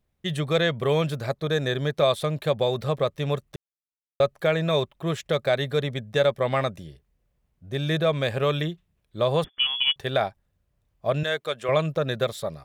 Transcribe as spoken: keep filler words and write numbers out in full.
ଏହି ଯୁଗରେ ବ୍ରୋଞ୍ଜ ଧାତୁରେ ନିର୍ମିତ ଅସଂଖ୍ୟ ବୌଦ୍ଧ ପ୍ରତିମୂର୍ତ୍ତି ତତ୍କାଳୀନ ଉତ୍କୃଷ୍ଟ କାରିଗରୀ ବିଦ୍ୟାର ପ୍ରମାଣ ଦିଏ । ଦିଲ୍ଲୀର ମେହ୍ରୌଲି ଲୌହ ଥିଲା ଅନ୍ୟ ଏକ ଜ୍ୱଳନ୍ତ ନିଦର୍ଶନ ।